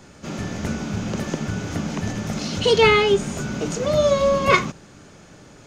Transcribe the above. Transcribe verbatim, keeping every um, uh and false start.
Hey guys, it's me!